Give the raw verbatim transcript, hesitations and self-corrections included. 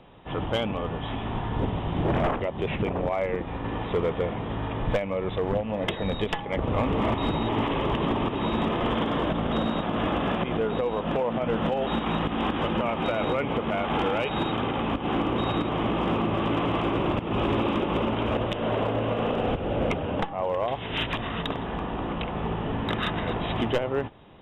for fan motors. I've got this thing wired so that the fan motors will run when I turn the disconnect on. See, there's over four hundred volts across that run capacitor, right? Power off. Screwdriver.